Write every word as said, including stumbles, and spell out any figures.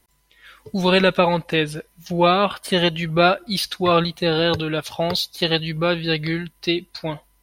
Ouvrez la parenthèse, voir -du bas histoire littéraire de la France -t